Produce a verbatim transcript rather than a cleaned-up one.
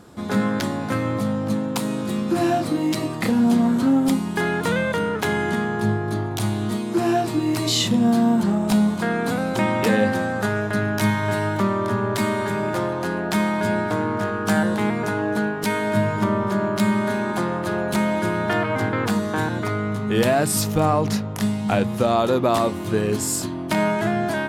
Let me go, let me show. Yeah. Asphalt, I thought about this.